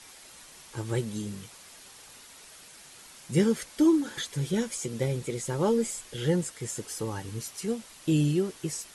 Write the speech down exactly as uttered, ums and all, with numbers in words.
о вагине. Дело в том, что я всегда интересовалась женской сексуальностью и ее историей.